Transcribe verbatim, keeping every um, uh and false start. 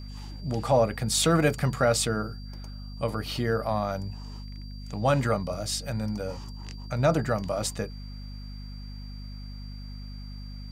we'll call it a conservative compressor over here on the one drum bus, and then the another drum bus that